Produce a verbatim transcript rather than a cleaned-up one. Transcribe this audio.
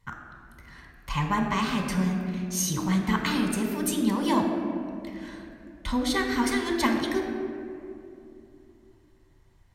台湾白海豚喜欢到爱尔杰附近游泳，头上好像有长一个